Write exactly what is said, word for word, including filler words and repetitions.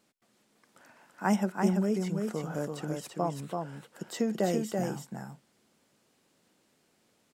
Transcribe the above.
I have been, I have waiting, been waiting for her, for to, her respond to respond for two, for days, two days now. now.